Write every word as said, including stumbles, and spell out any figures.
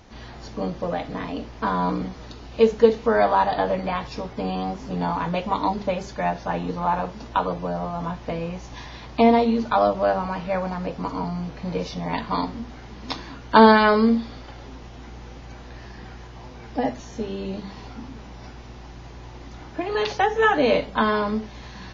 spoonful at night. Um, it's good for a lot of other natural things. You know, I make my own face scrub, so I use a lot of olive oil on my face. And I use olive oil on my hair when I make my own conditioner at home. Um, let's see. Pretty much that's about it. Um,